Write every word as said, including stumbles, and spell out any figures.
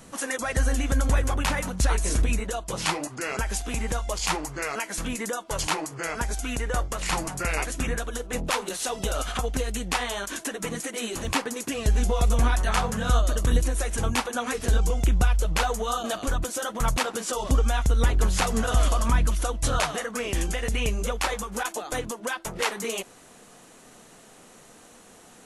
And they writers and leaving them waiting while we paper chasing. I can speed it up or slow down. I can speed it up or slow down. I can speed it up or slow down. I can speed it up or slow down. I can speed it up a little bit for you, show ya how a player get down to the business it is. Then pippin' these pins, these boys gon' have to hold up. Put the village sensation, I'm nippin', don't hate till the boom get bout to blow up. Now put up and set up when I put up and show up. Put them after like I'm so nuts. On the mic I'm so tough. Better in, better than your favorite rapper, favorite rapper, better than.